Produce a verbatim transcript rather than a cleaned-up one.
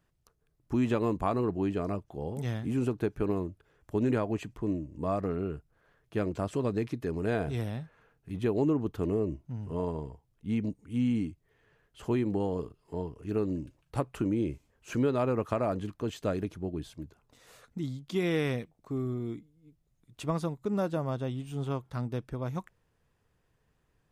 부의장은 반응을 보이지 않았고 예. 이준석 대표는 본인이 하고 싶은 말을 그냥 다 쏟아냈기 때문에 예. 이제 오늘부터는 음. 어, 이, 이 소위 뭐 어, 이런 다툼이 수면 아래로 가라앉을 것이다 이렇게 보고 있습니다. 근데 이게 그 지방선거 끝나자마자 이준석 당대표가